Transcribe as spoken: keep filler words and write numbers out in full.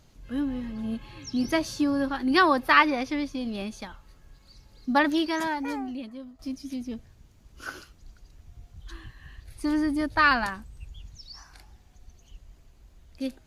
不用不用，你你再修的话，你看我扎起来是不是脸小？你把它劈开了，那脸就就就就就，是不是就大了？给。